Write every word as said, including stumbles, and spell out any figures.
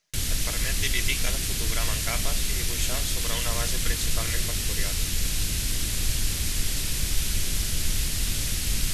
Et permet dividir cada fotograma en capes i dibuixar sobre una base principalment vectorial.